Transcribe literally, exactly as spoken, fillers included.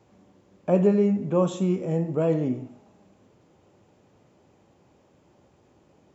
Adeline Dorsey and Brylee